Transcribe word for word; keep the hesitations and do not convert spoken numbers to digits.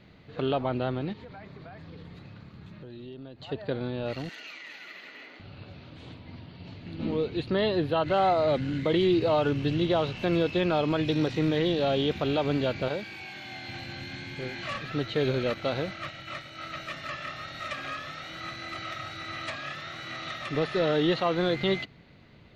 फल्ला बांधा है मैंने, तो ये मैं छेद करने जा रहा हूँ। इसमें ज़्यादा बड़ी और बिजली की आवश्यकता नहीं होती है, नॉर्मल डिग मशीन में ही ये फल्ला बन जाता है, तो इसमें छेद हो जाता है। बस ये सावधान रखें